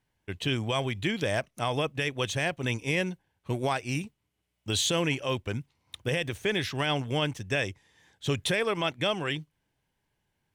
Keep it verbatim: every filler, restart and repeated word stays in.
Too. While we do that, I'll update what's happening in Hawaii, the Sony Open. They had to finish round one today. So Taylor Montgomery